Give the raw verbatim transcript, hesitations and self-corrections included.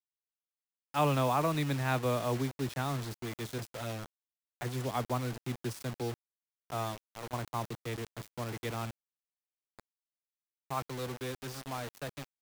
I don't know. I don't even have a, a weekly challenge this week. It's just uh, I just I wanted to keep this simple. Um, I don't want to complicate it. I just wanted to get on, talk a little bit. This is my second